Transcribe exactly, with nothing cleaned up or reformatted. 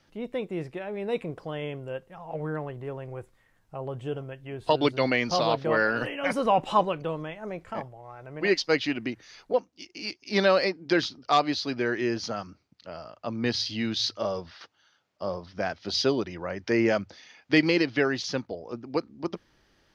Do you think these guys, I mean, they can claim that, oh, we're only dealing with uh, legitimate use. Public domain public software. Do you know, this is all public domain. I mean, come on. I mean, we I, expect you to be, well, you know, it, there's obviously there is um, uh, a misuse of of that facility, right? They um, they made it very simple. What what the